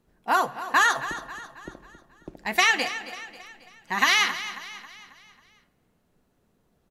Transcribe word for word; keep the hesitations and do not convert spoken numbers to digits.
Oh, oh! I found it! Ha-ha!